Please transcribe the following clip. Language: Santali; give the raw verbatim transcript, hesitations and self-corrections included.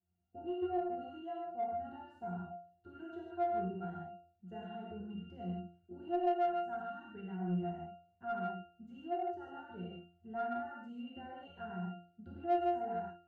ᱩᱱᱤᱭᱟᱜ ᱩᱭᱦᱟᱹᱨ ᱵᱷᱟᱵᱽᱱᱟ ᱥᱟᱶ ᱛᱩᱞᱟᱹᱡᱚᱠᱷᱟ ᱦᱩᱭᱩᱜᱼᱟ, ᱡᱟᱦᱟᱸᱭ ᱫᱚ ᱢᱤᱫᱴᱟᱝ ᱩᱭᱦᱟᱹᱨᱟᱱᱟᱜ ᱥᱟᱦᱟᱨ ᱵᱮᱱᱟᱣ ᱞᱮᱫᱟᱭ ᱟᱨ ᱡᱤᱭᱚᱱ ᱪᱟᱞᱟᱣ ᱨᱮ ᱞᱟᱸᱫᱟ ᱡᱤᱣᱤ ᱫᱟᱲᱮ ᱟᱨ ᱫᱩᱞᱟᱹᱲ ᱥᱟᱞᱟᱜ